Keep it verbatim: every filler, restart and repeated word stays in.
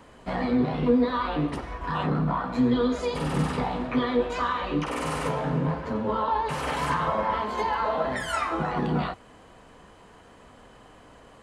Tonight, I'm about to lose it. Take my time. Not to watch. Hour after hour. Running out.